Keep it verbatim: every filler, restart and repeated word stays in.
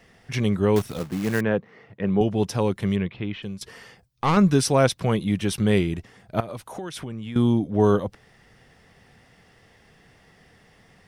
burgeoning growth of the internet and mobile telecommunications. On this last point you just made, uh, of course, when you were a